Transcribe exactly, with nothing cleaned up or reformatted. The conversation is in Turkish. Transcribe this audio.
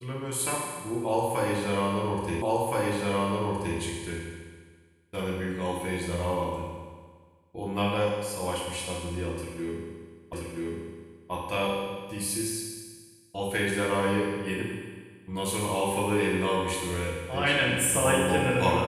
Hatırlamıyorsam bu alfa ejderhalar ortaya, alfa ejderhalar ortaya çıktı. Bir tane büyük alfa ejderha vardı. Onlarla savaşmışlardı diye hatırlıyorum. Hatırlıyorum. Hatta dişsiz alfa ejderhayı yenip bundan sonra alfalığı eline almıştı böyle. Aynen, sahip kenarında.